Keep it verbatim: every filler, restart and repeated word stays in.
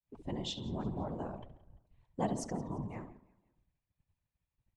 finished one more load. Let us go home now.